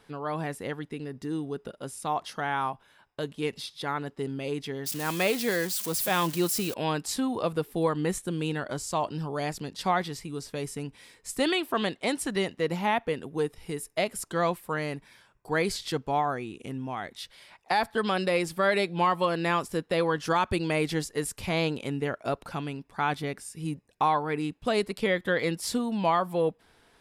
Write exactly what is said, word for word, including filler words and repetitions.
Monroe has everything to do with the assault trial against Jonathan Majors. Now, Majors was found guilty on two of the four misdemeanor assault and harassment charges he was facing, stemming from an incident that happened with his ex-girlfriend, Grace Jabari, in March. After Monday's verdict, Marvel announced that they were dropping Majors as Kang in their upcoming projects. He already played the character in two Marvel